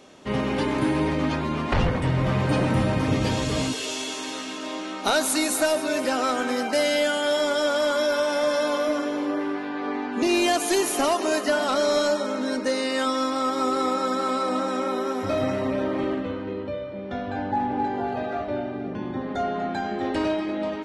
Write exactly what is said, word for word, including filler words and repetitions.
ਅਸੀਂ ਸਭ ਜਾਣਦੇ ਆਂ ਨੀ ਅਸੀਂ ਸਭ ਜਾਣਦੇ ਆਂ